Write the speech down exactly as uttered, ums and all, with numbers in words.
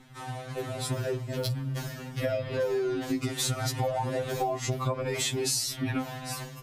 So that, you know, yeah, the, the Gibson has more, and the emotional combination is, you know,